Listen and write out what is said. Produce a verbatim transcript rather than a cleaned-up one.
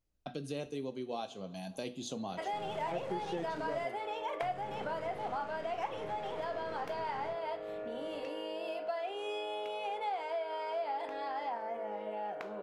happens, Anthony, we'll be watching, my man. Thank you so much. I appreciate you.